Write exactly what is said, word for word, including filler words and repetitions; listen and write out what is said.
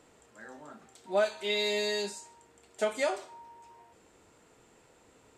Layer one. What is Tokyo?